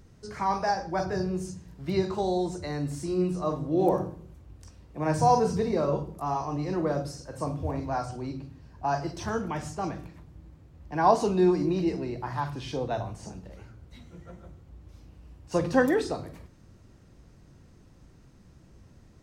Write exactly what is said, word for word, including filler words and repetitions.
combat weapons, vehicles, and scenes of war. And when I saw this video uh, on the interwebs at some point last week, uh, it turned my stomach. And I also knew immediately I have to show that on Sunday. So I can turn your stomach.